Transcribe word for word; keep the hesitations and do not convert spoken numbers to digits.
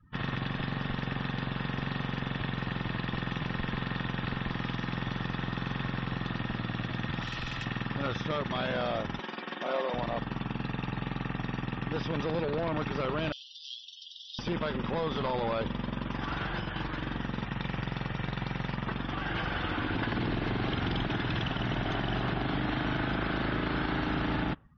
I'm going to start my, uh, my other one up. This one's a little warmer because I ran it. See if I can close it all the way.